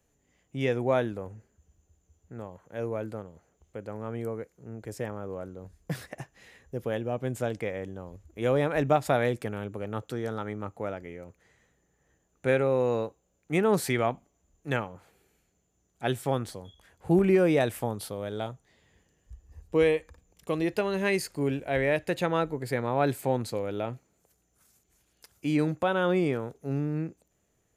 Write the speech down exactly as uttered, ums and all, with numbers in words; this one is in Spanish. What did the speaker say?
Y Eduardo. No, Eduardo no. Pues tengo un amigo que, que se llama Eduardo. Después él va a pensar que él no. Y obviamente él va a saber que no es él, porque no estudió en la misma escuela que yo. Pero, you know, sí va. No. Alfonso. Julio y Alfonso, ¿verdad? Pues, cuando yo estaba en high school, había este chamaco que se llamaba Alfonso, ¿verdad? Y un pana mío, un,